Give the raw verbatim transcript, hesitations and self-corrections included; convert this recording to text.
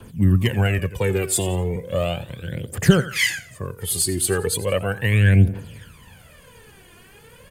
we were getting ready to play that song uh, for church, for Christmas Eve service or whatever, and